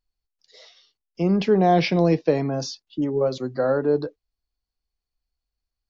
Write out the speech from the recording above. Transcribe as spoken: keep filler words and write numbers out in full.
Internationally famous, he was regarded